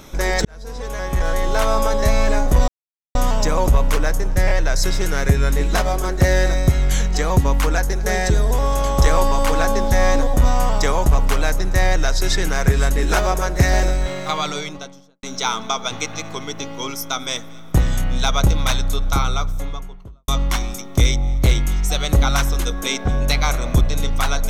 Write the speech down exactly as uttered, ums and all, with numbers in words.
Lava Mandela, Jehovah pula tindlela, sweswi na rila ni lava Mandela. Jehovah pula tindlela, Jehovah pula tindlela, Jehovah pula tindlela, sweswi na rila ni lava Mandela. Kava loyi ni ta tshunxa tinjamba va nge ti khomi ti goals ta me. Ni lava timali to tala ku fuma ku tlula va Bill Gates. Hey, seven colors on the plate, ni teka remote ni pfala